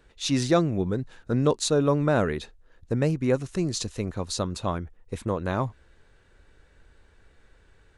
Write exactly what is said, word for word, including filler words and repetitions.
She's a young woman and not so long married. There may be other things to think of sometime, if not now.